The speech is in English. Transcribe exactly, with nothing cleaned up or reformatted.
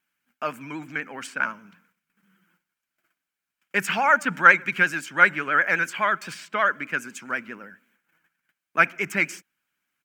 of movement or sound. It's hard to break because it's regular, and it's hard to start because it's regular. Like, it takes